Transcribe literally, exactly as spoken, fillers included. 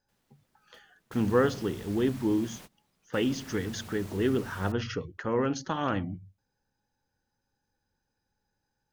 Conversely, a wave whose phase drifts quickly will have a short current time.